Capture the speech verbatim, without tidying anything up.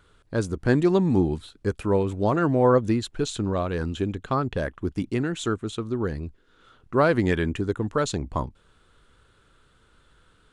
As the pendulum moves, it throws one or more of these piston rod ends into contact with the inner surface of the ring, driving it into the compressing pump.